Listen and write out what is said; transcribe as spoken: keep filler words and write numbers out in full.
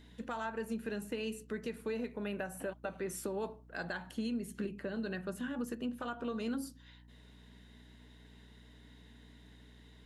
de palavras em francês, porque foi a recomendação da pessoa daqui me explicando, né? Falou assim, ah, você tem que falar pelo menos